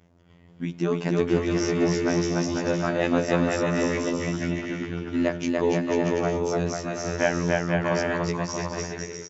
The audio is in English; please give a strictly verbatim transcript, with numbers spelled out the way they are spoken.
Retail categories most likely by Amazon, electrical appliances, apparel, cosmetics.